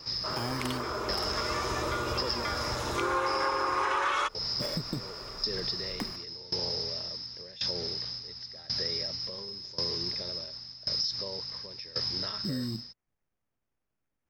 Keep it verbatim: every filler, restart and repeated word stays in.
Consider today to be a normal uh, threshold. It's got a, a bone phone, kind of a, a skull cruncher knocker. Mm.